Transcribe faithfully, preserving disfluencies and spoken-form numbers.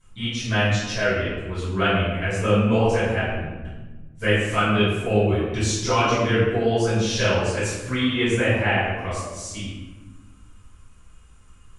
Each man's chariot was running as though naught had happened. They thundered forward, discharging their balls and shells as freely as they had across the sea.